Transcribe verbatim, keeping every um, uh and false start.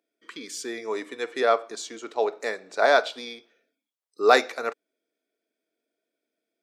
piecing, or even if you have issues with how it ends, I actually like and